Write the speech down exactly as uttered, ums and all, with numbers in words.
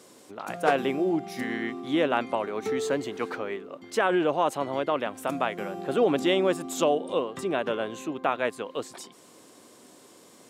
来在林务局一叶兰保留区申请就可以了。假日的话，常常会到两三百个人。可是我们今天因为是周二，进来的人数大概只有二十几。